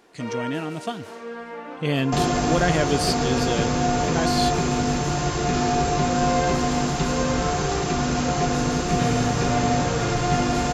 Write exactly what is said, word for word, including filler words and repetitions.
can join in on the fun. And what I have is, is a, a nice...